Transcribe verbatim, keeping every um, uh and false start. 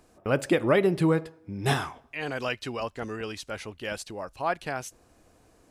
Let's get right into it now. And I'd like to welcome a really special guest to our podcast.